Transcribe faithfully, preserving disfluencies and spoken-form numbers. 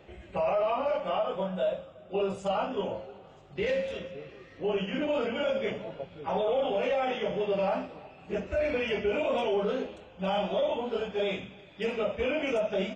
தாழான கால கொண்ட ஒரு சான்றோர் நேற்று ஒரு இருபது நிமிடங்கள் அவரோடு உரையாடிய போதுதான் எத்தனை பெரிய பெருமகளோடு நான் உறவு கொண்டிருக்கிறேன் என்ற பெருமிதத்தை